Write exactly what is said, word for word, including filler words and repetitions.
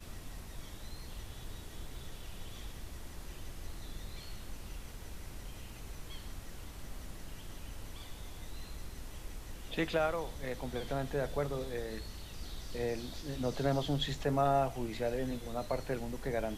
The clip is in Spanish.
Sí, claro, eh, completamente de acuerdo. Eh, el- no tenemos un sistema judicial en ninguna parte del mundo que garantice